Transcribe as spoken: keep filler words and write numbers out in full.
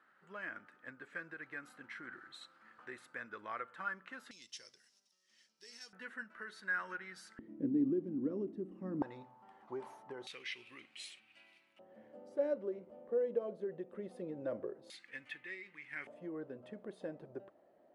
land and defend it against intruders. They spend a lot of time kissing each other. They have different personalities, and they live in relative harmony with their social groups. Sadly, prairie dogs are decreasing in numbers, and today we have fewer than two percent of the